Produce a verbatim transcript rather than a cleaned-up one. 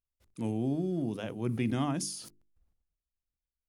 Oh, that would be nice.